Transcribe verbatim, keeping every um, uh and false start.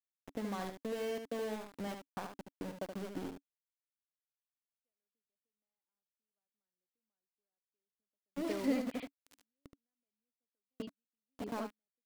से मानती है तो मैं खा सकती हूँ कभी भी। चलो ठीक है, फिर मैं आपकी बात मान लेती हूँ, मालपुए आपके उसमें पसंद है।